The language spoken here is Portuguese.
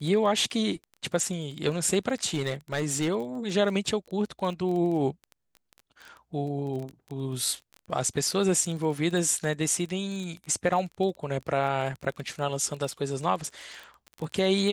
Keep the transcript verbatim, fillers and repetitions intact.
E eu acho que, tipo assim, eu não sei pra ti, né? Mas eu geralmente eu curto quando o- os, as pessoas assim envolvidas, né, decidem esperar um pouco, né, para para continuar lançando as coisas novas, porque aí